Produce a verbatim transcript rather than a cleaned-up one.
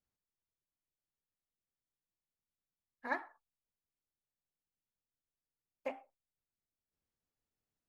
Hả? Cái-